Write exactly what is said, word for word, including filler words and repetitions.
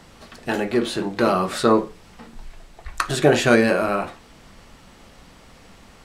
and a Gibson Dove. So I'm just going to show you uh,